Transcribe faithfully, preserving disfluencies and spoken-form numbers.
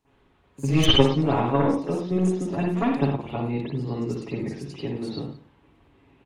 Sie schlossen daraus, dass mindestens ein weiterer Planet im Sonnensystem existieren müsse.